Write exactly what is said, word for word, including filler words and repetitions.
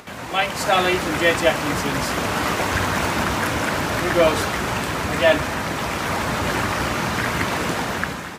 Mike Scully from J T Atkinson's. Here goes again.